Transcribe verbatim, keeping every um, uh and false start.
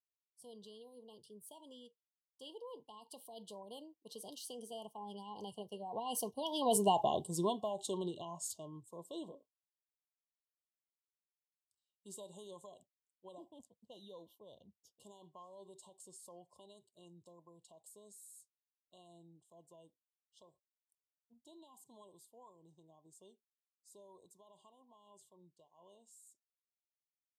So in January of nineteen seventy, David went back to Fred Jordan, which is interesting because they had a falling out and I couldn't figure out why. So apparently it wasn't that bad because he went back to him and he asked him for a favor. He said, hey, yo, Fred, what up? Hey, yo, Fred. Can I borrow the Texas Soul Clinic in Thurber, Texas? And Fred's like, sure. Didn't ask him what it was for or anything, obviously. So it's about one hundred miles from Dallas.